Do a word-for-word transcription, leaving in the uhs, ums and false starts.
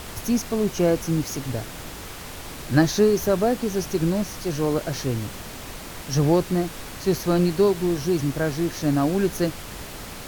Здесь получается не всегда. На шее собаки застегнулся тяжелый ошейник. Животное, всю свою недолгую жизнь прожившее на улице,